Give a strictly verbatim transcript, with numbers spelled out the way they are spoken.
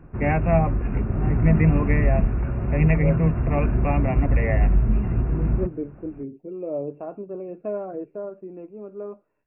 क्या था, इतने दिन हो गए यार, कहीं ना कहीं तो प्लान बनाना पड़ेगा यार। बिल्कुल बिल्कुल बिल्कुल साथ में चलेंगे। ऐसा ऐसा सीन है कि मतलब